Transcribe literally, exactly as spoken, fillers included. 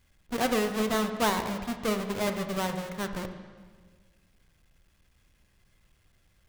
The others lay down flat and peeped over the edge of the rising carpet.